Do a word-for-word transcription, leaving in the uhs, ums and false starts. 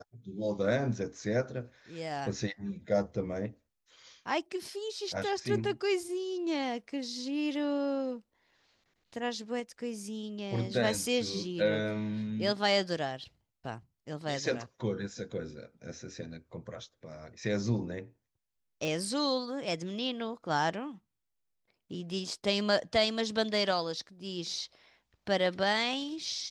de Lodanos, etcétera. Yeah. Passei um bocado também. Ai, que fixe, isto Acho que traz tanta sim. coisinha. Que giro. Traz bué de coisinhas. Vai ser Portanto, giro. Ele hum, vai adorar. Pá, ele vai isso é de adorar. que cor, essa coisa, essa cena que compraste, pá. Isso é azul, né? É azul, é de menino, claro. E diz, tem uma, tem umas bandeirolas que diz parabéns.